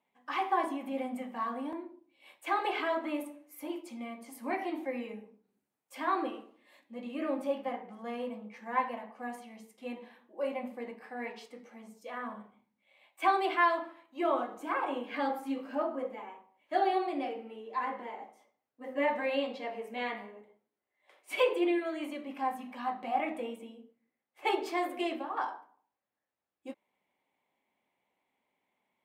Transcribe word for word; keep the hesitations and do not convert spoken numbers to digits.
I thought you didn't do Valium. Tell me how this safety net is working for you. Tell me that you don't take that blade and drag it across your skin, waiting for the courage to press down. Tell me how your daddy helps you cope with that. He'll eliminate me, I bet, with every inch of his manhood. They didn't release you because you got better, Daisy. They just gave up.